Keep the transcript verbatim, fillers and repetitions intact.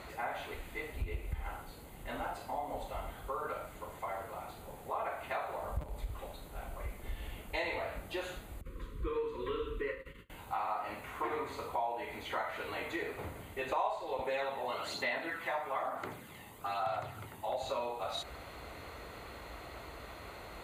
It's actually fifty-eight pounds, and that's almost unheard of for fiberglass boat. A lot of Kevlar boats are close to that weight. Anyway, just goes a little bit, uh, improves the quality of construction they do. It's also available in a standard Kevlar, uh, also a